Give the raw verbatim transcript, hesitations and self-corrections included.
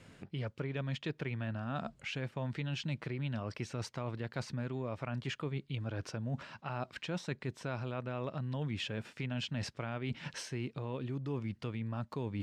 Ja pridám ešte tri mená. Šéfom finančnej kriminálky sa stal vďaka Smeru a Františkovi Imrecemu a v čase, keď sa hľadal nový šéf finančnej správy, si o Ľudovítovi Makovi